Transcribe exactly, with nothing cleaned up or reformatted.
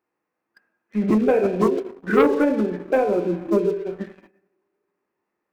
Sin embargo, Roca no estaba del todo satisfecho.